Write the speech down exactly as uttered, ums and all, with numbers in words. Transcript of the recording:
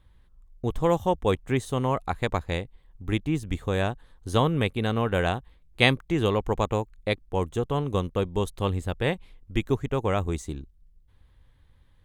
ওঠৰশ পঁয়ত্ৰিশ চনৰ আশে-পাশে ব্ৰিটিছ বিষয়া জন মেকিনানৰ দ্বাৰা কেম্প্টি জলপ্ৰপাতক এক পৰ্যটন গন্তব্যস্থল হিচাপে বিকশিত কৰা হৈছিল।